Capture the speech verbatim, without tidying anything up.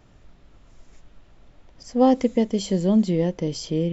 сваты пятый сезон девятая серия